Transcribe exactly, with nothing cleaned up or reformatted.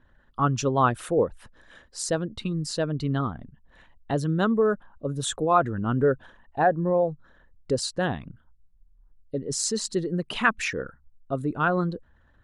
On July fourth, seventeen seventy-nine, as a member of the squadron under Admiral d'Estaing, it assisted in the capture of the island